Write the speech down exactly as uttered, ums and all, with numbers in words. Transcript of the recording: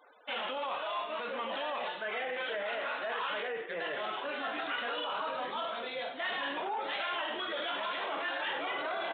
استاذ ممدوح مجال اجتهاد، لا مش مجال اجتهاد.